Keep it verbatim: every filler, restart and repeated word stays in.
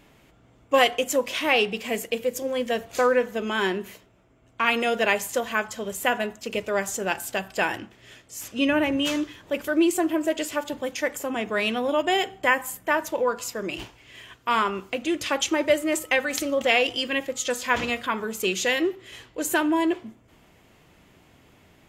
But it's okay, because if it's only the third of the month, I know that I still have till the seventh to get the rest of that stuff done. You know what I mean? Like for me, sometimes I just have to play tricks on my brain a little bit. That's, that's what works for me. Um, I do touch my business every single day, even if it's just having a conversation with someone.